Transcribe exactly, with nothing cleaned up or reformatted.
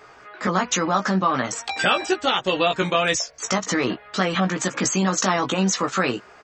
Collect your welcome bonus. Come to Papa welcome bonus. Step three. Play hundreds of casino-style games for free.